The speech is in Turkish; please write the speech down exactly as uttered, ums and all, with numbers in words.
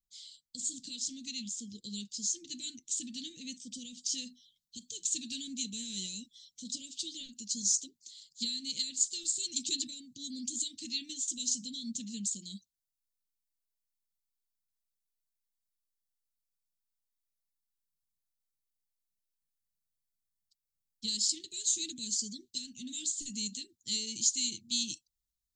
asıl karşılama görevlisi olarak çalıştım. Bir de ben kısa bir dönem evet fotoğrafçı, hatta kısa bir dönem değil bayağı ya, fotoğrafçı olarak da çalıştım. Yani eğer istersen ilk önce ben bu muntazam kariyerime nasıl başladığımı anlatabilirim sana. Ya şimdi ben şöyle başladım. Ben üniversitedeydim. Ee, işte bir